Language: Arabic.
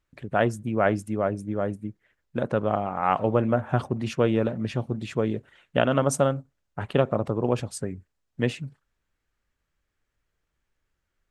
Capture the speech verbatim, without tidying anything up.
فكرة عايز دي وعايز دي وعايز دي وعايز دي. لا طب عقبال ما هاخد دي شويه، لا مش هاخد دي شويه. يعني انا مثلا احكي لك على تجربه شخصيه. ماشي.